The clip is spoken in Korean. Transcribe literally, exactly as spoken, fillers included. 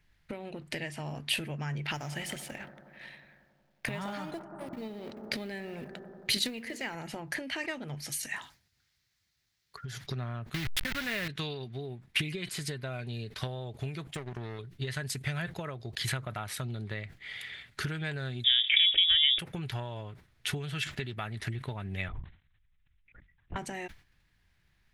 그런 곳들에서 주로 많이 받아서 했었어요. 그래서 아. 한국 정부 돈은 비중이 크지 않아서 큰 타격은 없었어요. 그러셨구나. 그럼 최근에도 뭐 빌 게이츠 재단이 더 공격적으로 예산 집행할 거라고 기사가 났었는데, 그러면은 조금 더 좋은 소식들이 많이 들릴 것 같네요. 맞아요.